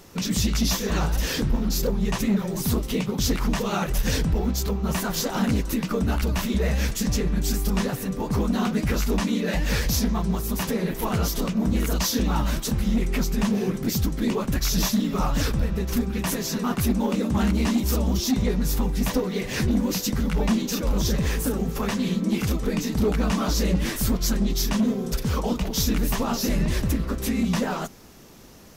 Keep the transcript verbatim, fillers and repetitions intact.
Żył się ci świat, bądź tą jedyną, słodkiego grzechu wart. Bądź tą na zawsze, a nie tylko na tą chwilę. Przejdziemy przez to razem, pokonamy każdą milę. Trzymam mocno sterę, fala sztormu nie zatrzyma. Przebiję każdy mur, byś tu była tak szczęśliwa. Będę twym rycerzem, a ty moją anielicą. Żyjemy swą historię, miłości grubą nicią. Proszę, zaufaj mi, niech to będzie droga marzeń. Słodsza niczym miód, od pokrzywy sparzeń. Tylko ty i ja.